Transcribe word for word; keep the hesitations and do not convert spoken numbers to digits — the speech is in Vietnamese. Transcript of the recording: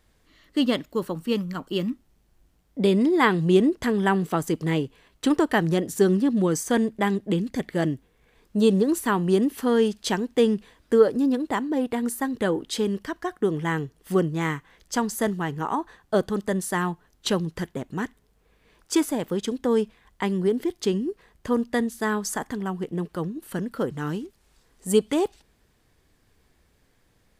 Ghi nhận của phóng viên Ngọc Yến. Đến làng Miến Thăng Long vào dịp này, chúng tôi cảm nhận dường như mùa xuân đang đến thật gần. Nhìn những sào miến phơi trắng tinh tựa như những đám mây đang giăng đậu trên khắp các đường làng, vườn nhà, trong sân ngoài ngõ ở thôn Tân Giao trông thật đẹp mắt. Chia sẻ với chúng tôi, anh Nguyễn Viết Chính, thôn Tân Giao, xã Thăng Long, huyện Nông Cống phấn khởi nói: Dịp Tết,